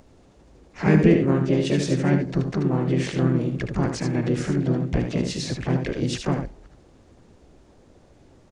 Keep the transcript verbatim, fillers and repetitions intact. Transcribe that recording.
Hybrid mortgages divide the total mortgage loan into parts and a different loan package is applied to each part.